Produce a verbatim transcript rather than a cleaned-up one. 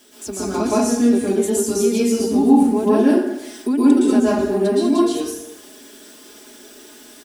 zum Apostel für Christus Jesus berufen wurde, und unser Bruder Timotheus.